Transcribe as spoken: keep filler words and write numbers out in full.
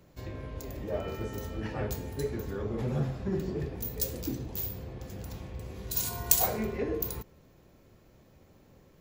Yeah, but this is three times as thick as your aluminum. I mean, it is.